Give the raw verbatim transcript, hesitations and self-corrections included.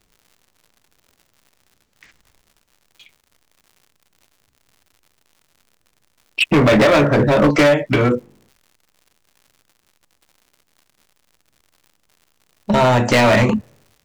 Nhưng mà dám ăn thịt thôi, ok, được. À, chào bạn.